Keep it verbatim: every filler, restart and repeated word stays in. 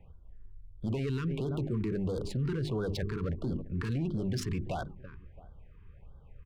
இதையெல்லாம் கேட்டுக் கொண்டிருந்த சுந்தர சோழ சக்கரவர்த்தி கலீர் என்று சிரித்தார்.